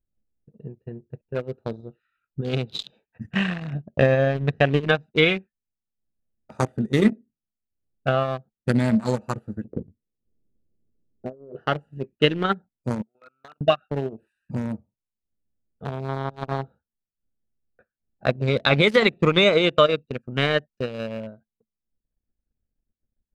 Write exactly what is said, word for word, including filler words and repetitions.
أنت أنت كده بتهزر. ماشي. آآ نخلّينا في إيه؟ حرف الإيه؟ آه. تمام، أول حرف في الكلمة. أول حرف في الكلمة آه. أربع حروف. آه. آه. أجه أجهزة إلكترونية إيه طيب، تليفونات؟